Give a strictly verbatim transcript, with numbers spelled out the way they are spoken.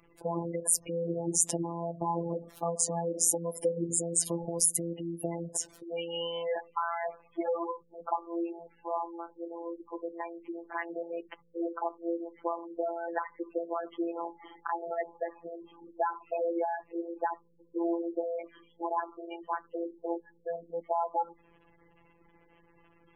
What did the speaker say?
Form experience tomorrow morning. Outside some of the reasons for hosting the event. Where are you recovering from you know, the COVID nineteen pandemic, recovering from the Latin volcano? I know especially in that area, in that zone there, what has been impacted, so the problem.